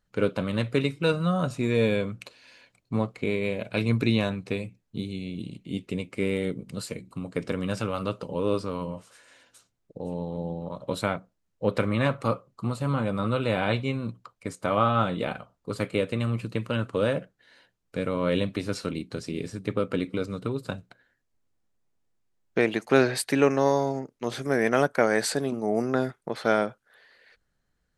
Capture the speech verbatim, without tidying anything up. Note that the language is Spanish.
Pero también hay películas, ¿no? Así de como que alguien brillante y, y tiene que, no sé, como que termina salvando a todos o, o, o sea, o termina, pa- ¿cómo se llama? Ganándole a alguien que estaba ya, o sea, que ya tenía mucho tiempo en el poder, pero él empieza solito, así. Ese tipo de películas no te gustan. Películas de ese estilo no, no se me viene a la cabeza ninguna. O sea,